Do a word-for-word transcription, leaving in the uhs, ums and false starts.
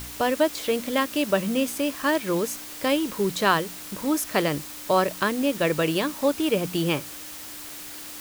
पर्वत श्रृंखला के बढ़ने से हर रोज़ कई भूचाल, भूस्खलन और अन्य गड़बड़ियाँ होती रहती हैं।